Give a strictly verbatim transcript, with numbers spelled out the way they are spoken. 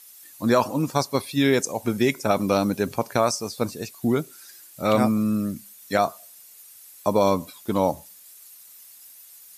und ja auch unfassbar viel jetzt auch bewegt haben da mit dem Podcast. Das fand ich echt cool. Ähm, ja. ja, aber genau.